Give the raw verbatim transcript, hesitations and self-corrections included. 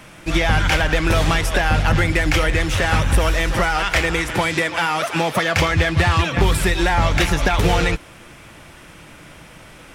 Yeah, all of them love my style. I bring them joy, them shout, tall and proud. Enemies point them out, more fire burn them down. Boost it loud, this is that warning.